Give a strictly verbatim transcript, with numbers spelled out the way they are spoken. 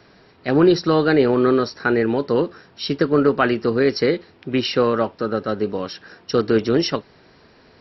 এমনই স্লোগানে অন্যান্য স্থানের মতো সীতাকুণ্ড পালিত হয়েছে বিশ্ব রক্তদাতা দিবস চোদ্দই জুন।